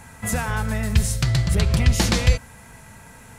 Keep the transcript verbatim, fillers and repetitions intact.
Diamonds taking shape.